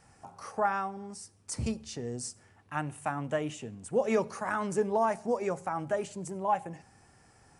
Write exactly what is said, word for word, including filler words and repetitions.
Crowns, teachers, and foundations. What are your crowns in life? What are your foundations in life? And